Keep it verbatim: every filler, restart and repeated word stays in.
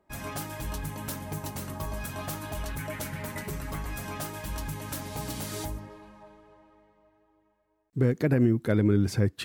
በቀዳሚው ቃለ ምልልሳችን